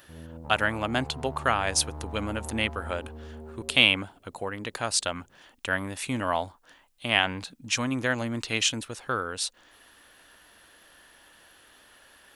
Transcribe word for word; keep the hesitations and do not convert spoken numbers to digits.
uttering lamentable cries with the women of the neighborhood, who came, according to custom, during the funeral, and, joining their lamentations with hers,